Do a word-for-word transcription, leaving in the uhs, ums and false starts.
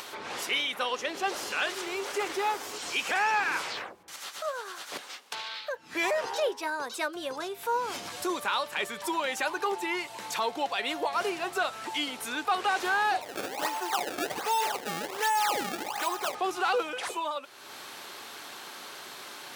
气走全身，神灵剑剑，一看。这招叫灭微风。吐槽才是最强的攻击，超过百名华丽忍者，一直放大拳。风风是他说好了。